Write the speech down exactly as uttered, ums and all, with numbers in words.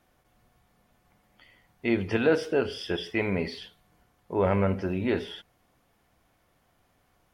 Ibeddel-as tabessast i mmi-s, wehment deg-s.